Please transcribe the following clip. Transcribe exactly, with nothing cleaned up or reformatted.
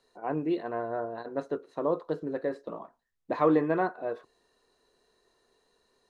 عندي انا هندسه اتصالات قسم ذكاء اصطناعي، بحاول ان انا